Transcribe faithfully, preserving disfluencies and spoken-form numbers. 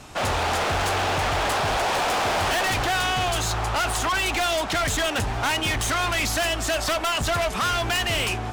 In it goes! A three-goal cushion, and you truly sense it's a matter of how many.